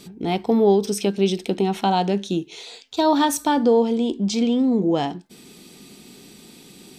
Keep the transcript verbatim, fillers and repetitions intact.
né? Como outros que eu acredito que eu tenha falado aqui, que é o raspador de língua.